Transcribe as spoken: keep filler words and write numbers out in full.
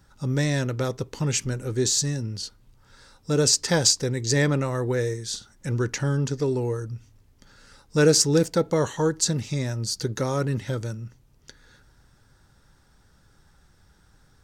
a man about the punishment of his sins. Let us test and examine our ways and return to the Lord. Let us lift up our hearts and hands to God in heaven.